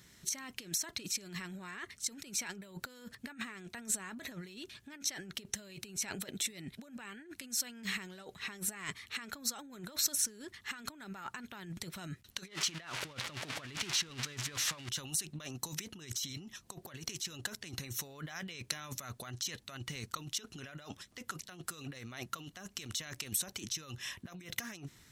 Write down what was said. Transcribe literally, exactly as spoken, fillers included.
Tra kiểm soát thị trường hàng hóa, chống tình trạng đầu cơ, găm hàng tăng giá bất hợp lý, ngăn chặn kịp thời tình trạng vận chuyển, buôn bán, kinh doanh hàng lậu, hàng giả, hàng không rõ nguồn gốc xuất xứ, hàng không đảm bảo an toàn thực phẩm. Thực hiện chỉ đạo của Tổng cục Quản lý Thị trường về việc phòng chống dịch bệnh covid mười chín, Cục Quản lý Thị trường các tỉnh, thành phố đã đề cao và quán triệt toàn thể công chức, người lao động tích cực tăng cường đẩy mạnh công tác kiểm tra kiểm soát thị trường, đặc biệt các hành